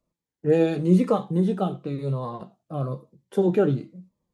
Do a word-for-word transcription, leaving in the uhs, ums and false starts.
えー、にじかん、にじかんっていうのは、あの、長距離